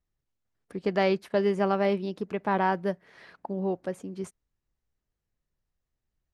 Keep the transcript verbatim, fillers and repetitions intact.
Porque daí, tipo, às vezes ela vai vir aqui preparada com roupa assim de